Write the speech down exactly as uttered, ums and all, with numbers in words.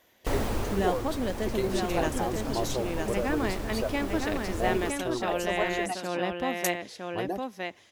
להרפות ולתת לגוף שלי לעשות את מה שלי לעשות. לגמרי, אני כן חושבת שזה המסר שעולה פה, שעולה פה ו...